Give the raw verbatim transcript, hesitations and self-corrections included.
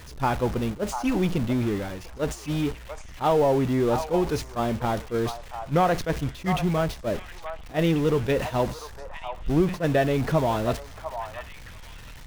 This pack opening. Let's see what we can do here, guys. Let's see how well we do. Let's go with this prime pack first. I'm not expecting too, too much, but any little bit helps. Blue Clendening. Come on. Let's